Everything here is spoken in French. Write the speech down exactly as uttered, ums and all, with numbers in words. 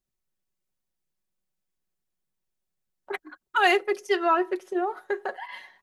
Ouais, effectivement, effectivement.